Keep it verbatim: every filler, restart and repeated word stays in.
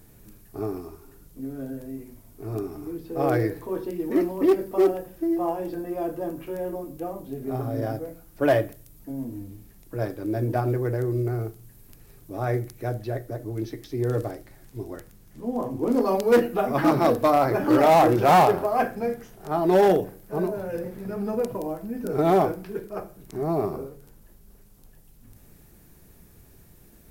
Of course, he were mostly pies, and he had them trail hunt dogs, if you remember. Yeah, Fred. Mm. Fred, and then down they were down, uh, well, I got Jack that going sixty year back, more. Oh, I'm going a long way back. Oh, by grand, ah. Next. I know, I know. Uh, you know, another fortnight. Ah. Ah.